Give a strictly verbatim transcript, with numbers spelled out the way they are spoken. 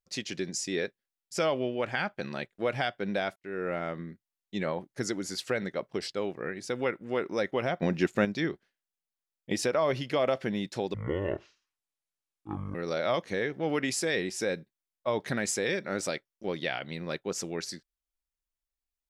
teacher didn't see it. So, well, what happened? Like, what happened after, um, you know, because it was his friend that got pushed over. He said, what, what, like, what happened? What did your friend do? And he said, oh, he got up and he told him off. We're like, okay, well, what did he say? He said, oh, can I say it? And I was like, well, yeah, I mean, like, what's the worst?